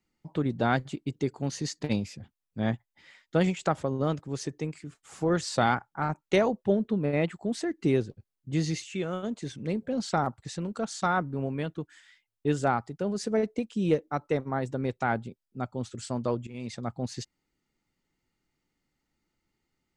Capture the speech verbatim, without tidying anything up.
autoridade e ter consistência, né? Então, a gente está falando que você tem que forçar até o ponto médio, com certeza. Desistir antes, nem pensar, porque você nunca sabe o momento exato. Então, você vai ter que ir até mais da metade na construção da audiência, na consistência.